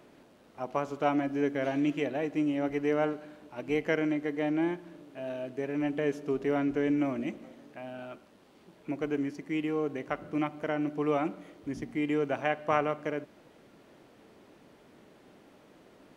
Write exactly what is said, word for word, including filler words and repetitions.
අපහසුතාව මැදද කරන්න කියලා. ඉතින් ඒ වගේ දේවල් අගය කරන එක ගැන දෙරණට ස්තුතිවන්ත වෙන්න ඕනේ. මොකද මියුසික් වීඩියෝ දෙකක් තුනක් කරන්න පුළුවන්. මියුසික් වීඩියෝ දහයක් පහළොවක් කර